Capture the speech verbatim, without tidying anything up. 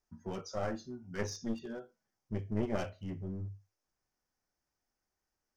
Vorzeichen westliche mit negativem